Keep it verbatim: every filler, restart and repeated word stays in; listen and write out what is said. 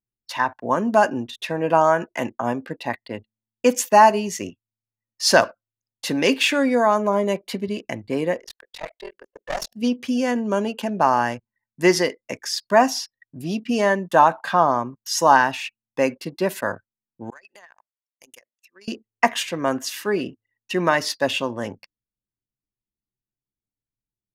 Tap one button to turn it on, and I'm protected. It's that easy. So, to make sure your online activity and data is protected with the best V P N money can buy, visit expressvpn.com slash beg to differ right now and get three extra months free through my special link.